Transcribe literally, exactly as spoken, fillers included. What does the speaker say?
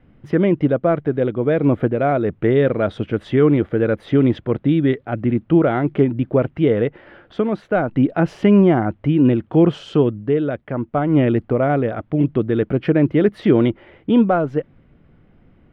finanziamenti da parte del governo federale per associazioni o federazioni sportive, addirittura anche di quartiere, sono stati assegnati nel corso della campagna elettorale, appunto delle precedenti elezioni, in base